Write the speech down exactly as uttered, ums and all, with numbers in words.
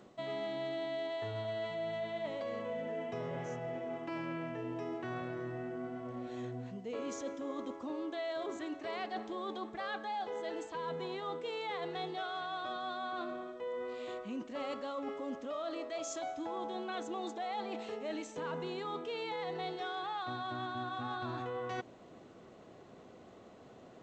Deixa tudo com Deus, entrega tudo pra Deus, Ele sabe o que é melhor. Entrega o controle, deixa tudo nas mãos dele, Ele sabe o que é melhor.